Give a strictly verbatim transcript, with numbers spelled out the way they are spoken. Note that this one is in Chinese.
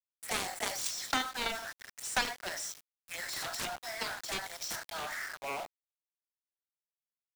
在在西方呢 ，Cyprus 也常常会让家联想到佛。